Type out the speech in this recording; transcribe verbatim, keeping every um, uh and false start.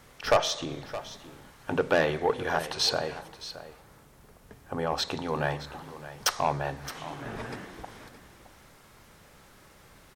trust you, and obey what you have to say. And we ask in your name. Amen. Amen.